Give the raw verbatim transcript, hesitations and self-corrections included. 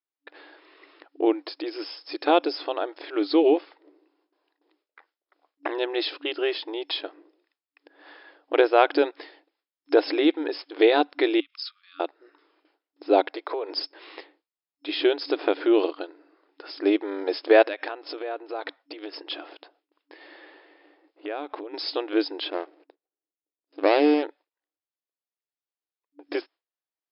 Und dieses Zitat ist von einem Philosoph, nämlich Friedrich Nietzsche. Und er sagte, das Leben ist wert, gelebt zu werden, sagt die Kunst, die schönste Verführerin. Das Leben ist wert, erkannt zu werden, sagt die Wissenschaft. Ja, Kunst und Wissenschaft. Zwei